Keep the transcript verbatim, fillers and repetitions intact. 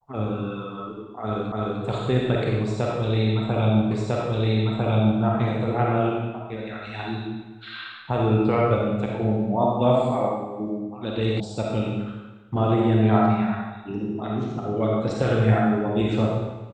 آه، على على تخطيطك المستقبلي مثلا مستقبلي مثلا من ناحية العمل، من ناحية يعني هل هل تعبأ أن تكون موظف أو لديك مستقل ماليا يعني عن ال- عن- أو أن تستغني عن الوظيفة؟